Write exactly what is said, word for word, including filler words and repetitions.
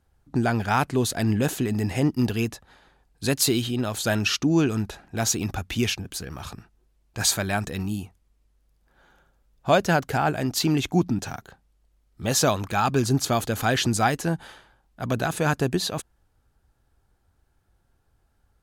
lang ratlos einen Löffel in den Händen dreht, setze ich ihn auf seinen Stuhl und lasse ihn Papierschnipsel machen. Das verlernt er nie. Heute hat Karl einen ziemlich guten Tag. Messer und Gabel sind zwar auf der falschen Seite, aber dafür hat er bis auf